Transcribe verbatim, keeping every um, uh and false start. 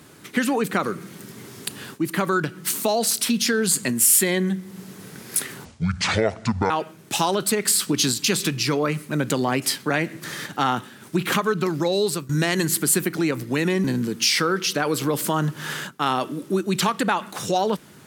Here's what we've covered. We've covered false teachers and sin. We talked about politics, which is just a joy and a delight, right? Uh, we covered the roles of men and specifically of women in the church. That was real fun. Uh, we, we talked about qualifications.